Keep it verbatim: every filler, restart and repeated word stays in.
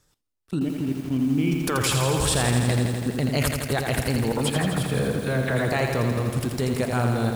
letterlijk meters hoog zijn en, en echt, ja, echt enorm zijn. Als je daar naar kijkt, dan, dan doet het denken aan, uh,